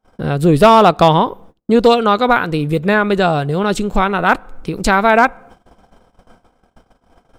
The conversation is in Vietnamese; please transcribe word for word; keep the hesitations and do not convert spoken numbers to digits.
À, rủi ro là có. Như tôi nói các bạn thì Việt Nam bây giờ nếu nói chứng khoán là đắt thì cũng chả phải đắt.